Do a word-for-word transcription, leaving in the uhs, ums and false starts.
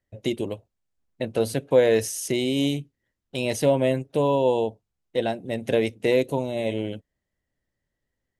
título. Entonces, pues sí, en ese momento el an- me entrevisté con el,